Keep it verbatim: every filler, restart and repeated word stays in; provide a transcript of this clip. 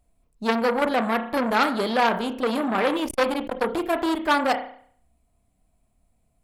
எங்க ஊர்ல மட்டும்தான் எல்லா வீட்லயும் மழைநீர் சேகரிப்பு தொட்டி கட்டியிருக்காங்க.